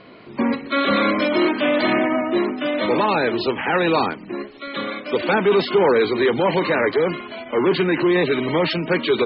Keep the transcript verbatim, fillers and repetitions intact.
The Lives of Harry Lime. The fabulous stories of the immortal character, originally created in the motion pictures of